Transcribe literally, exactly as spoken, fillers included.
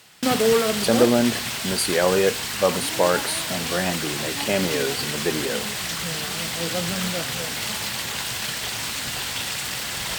Timbaland, Missy Elliott, Bubba Sparks, and Brandy made cameos in the video.